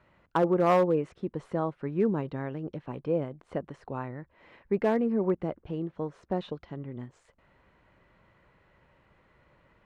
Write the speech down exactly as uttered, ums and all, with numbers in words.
"I would always keep a cell for you, my darling, if I did," said the squire, regarding her with that painful, special tenderness.